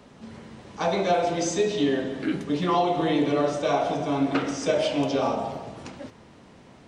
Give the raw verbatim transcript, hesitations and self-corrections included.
I think that as we sit here, we can all agree that our staff has done an exceptional job.